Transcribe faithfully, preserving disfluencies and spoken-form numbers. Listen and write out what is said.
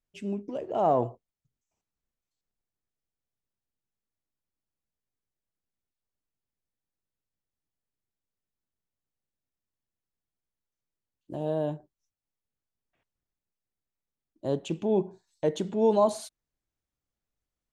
muito legal. É, é tipo, é tipo o nosso.